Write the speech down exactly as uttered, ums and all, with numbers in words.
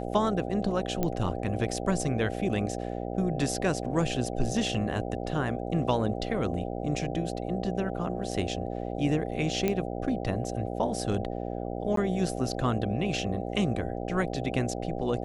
fond of intellectual talk and of expressing their feelings, who discussed Russia's position at the time, involuntarily introduced into their conversation either a shade of pretense and falsehood, or useless condemnation and anger directed against people